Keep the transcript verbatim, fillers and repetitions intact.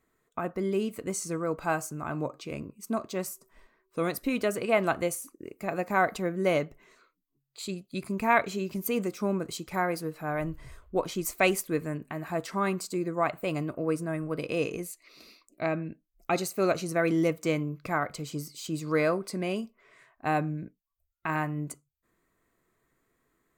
I believe that this is a real person that I'm watching. It's not just Florence Pugh does it again, like this, the character of Lib. She, you can carry, she, you can see the trauma that she carries with her and what she's faced with, and, and her trying to do the right thing and not always knowing what it is. Um, I just feel like she's a very lived-in character. She's she's real to me, um, and